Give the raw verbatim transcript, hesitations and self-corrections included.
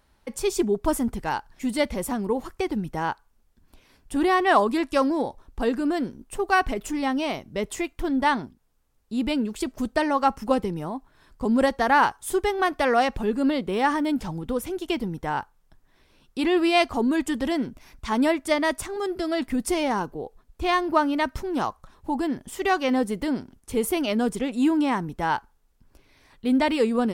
칠십오 퍼센트가 규제 대상으로 확대됩니다. 조례안을 어길 경우 벌금은 초과 배출량의 메트릭 톤당 이백육십구 달러가 부과되며 건물에 따라 수백만 달러의 벌금을 내야 하는 경우도 생기게 됩니다. 이를 위해 건물주들은 단열재나 창문 등을 교체해야 하고 태양광이나 풍력 혹은 수력에너지 등 재생에너지를 이용해야 합니다. 린다리 의원은